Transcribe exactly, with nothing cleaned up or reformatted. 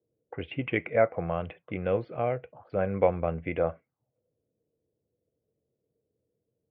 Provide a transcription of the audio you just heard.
Strategic Air Command die Nose Art auf seinen Bombern wieder.